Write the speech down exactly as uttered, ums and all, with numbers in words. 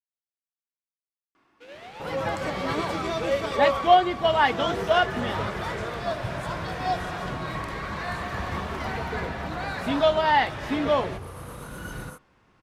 Let's go, Nikolai. Don't stop, man. Single leg, single.